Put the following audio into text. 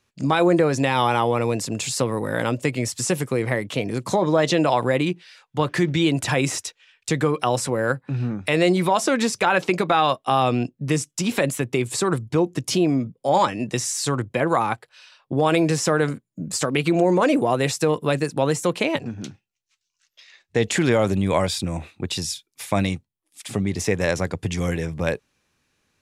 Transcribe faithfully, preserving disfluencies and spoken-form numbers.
my window is now, and I want to win some silverware. And I'm thinking specifically of Harry Kane, who's a club legend already, but could be enticed to go elsewhere. Mm-hmm. And then you've also just got to think about um, this defense that they've sort of built the team on, this sort of bedrock, wanting to sort of start making more money while they're still like this, while they still can. Mm-hmm. They truly are the new Arsenal, which is funny for me to say that as like a pejorative, but